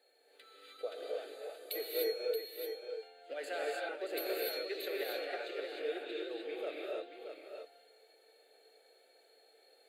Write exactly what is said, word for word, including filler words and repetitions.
Quả quả tuyệt vời. Ngoài ra cũng có thể mua trực tiếp trong nhà các chị em phụ nữ đồ mỹ phẩm.